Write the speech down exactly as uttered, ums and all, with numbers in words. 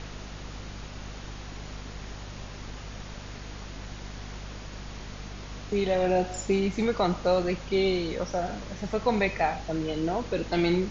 Sí, la verdad, sí, sí me contó de que, o sea, se fue con beca también, ¿no? Pero también